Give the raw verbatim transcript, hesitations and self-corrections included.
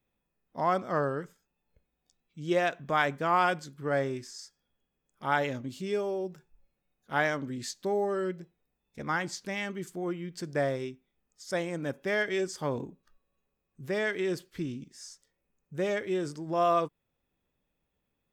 on earth, yet by God's grace, I am healed, I am restored, and I stand before you today saying that there is hope, there is peace, there is love.